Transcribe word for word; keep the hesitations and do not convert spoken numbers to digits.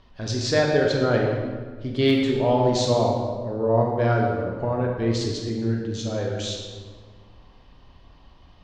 As he sat there tonight, he gave to all he saw a wrong value, and upon it based his ignorant desires.